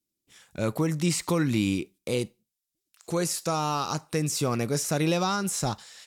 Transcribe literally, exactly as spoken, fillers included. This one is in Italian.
uh, quel disco lì e questa attenzione, questa rilevanza